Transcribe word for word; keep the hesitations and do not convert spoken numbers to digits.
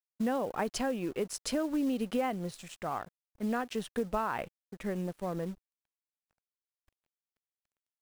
No, I tell you, it's till we meet again, Mister Starr, and not just goodbye, returned the foreman.